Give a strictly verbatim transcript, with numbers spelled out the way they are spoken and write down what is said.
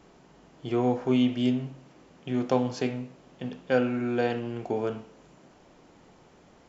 Yeo Hwee Bin Eu Tong Sen and Elangovan